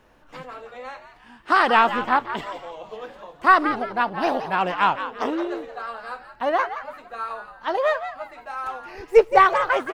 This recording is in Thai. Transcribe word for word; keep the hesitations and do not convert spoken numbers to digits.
ห้าดาวเลยไหมฮะห้าดาวสิครับถ้ามีหกดาวผมให้หกดาวเลยอ้าวสิบดาวเหรอครับอะไรนะสิบดาวอะไรนะสิบดาวสิบดาวแล้วให้